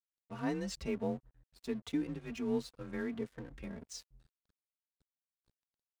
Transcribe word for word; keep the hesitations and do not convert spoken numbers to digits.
Behind this table stood two individuals of very different appearance.